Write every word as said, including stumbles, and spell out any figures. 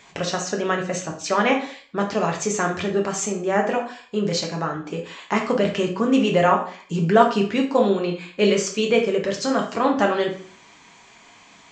processo di manifestazione, ma trovarsi sempre due passi indietro invece che avanti. Ecco perché condividerò i blocchi più comuni e le sfide che le persone affrontano nel